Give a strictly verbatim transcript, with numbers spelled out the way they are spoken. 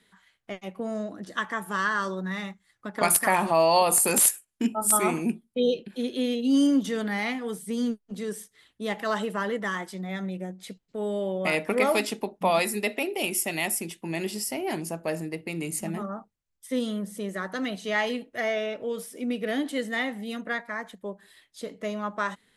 é, com a cavalo, né? Com Com aquelas as carroças. carroças. Aham. Sim. E, e, e índio, né? Os índios e aquela rivalidade, né, amiga? Tipo, É porque aquilo foi tipo pós-independência, né? Assim, tipo, menos de cem anos após a independência, né? Aham. Sim, sim, exatamente. E aí, é, os imigrantes, né, vinham para cá, tipo, ti- tem uma parte.